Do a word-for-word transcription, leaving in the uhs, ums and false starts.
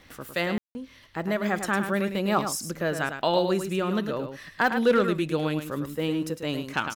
for family. I'd never have time for anything else because I'd always be on the go. I'd literally be going from thing to thing constantly.